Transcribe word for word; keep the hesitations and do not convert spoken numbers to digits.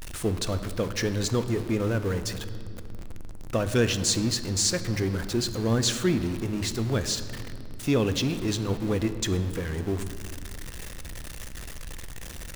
form type of doctrine has not yet been elaborated. Divergencies in secondary matters arise freely in East and West. Theology is not wedded to invariable